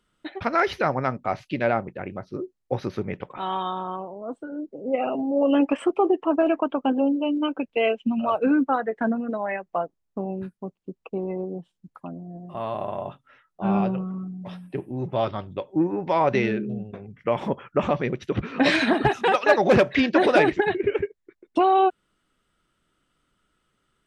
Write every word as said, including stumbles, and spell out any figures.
棚橋さんはなんか好きなラーメンってあります？おすすめとか。ああ、おすいや、もうなんか外で食べることが全然なくて、そのまあ、ウーバーで頼むのはやっぱ、豚骨系ですかね。あうーあ、あの、あん。でも、ウーバーなんだ。ウーバーで、ううん。ん、ラ、ラーメンをちょっと、あ、な、なんかこれピンとこないです。そう